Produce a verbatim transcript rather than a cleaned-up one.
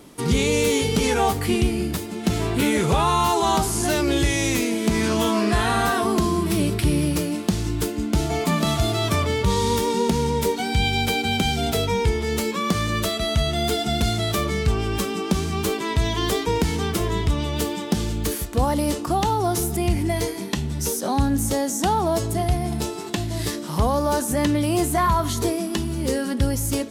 Дні і роки, і голос землі луна у віки. В полі коло стигне, сонце золоте, голос землі завжди в дусі